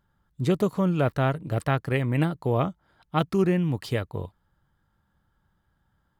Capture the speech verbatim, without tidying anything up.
ᱡᱚᱛᱚᱠᱷᱚᱱ ᱞᱟᱛᱟᱨ ᱜᱟᱛᱟᱠ ᱨᱮ ᱢᱮᱱᱟᱜ ᱠᱚᱣᱟ ᱟᱹᱛᱩ ᱨᱮᱱ ᱢᱩᱠᱷᱤᱭᱟᱹ ᱠᱚ ᱾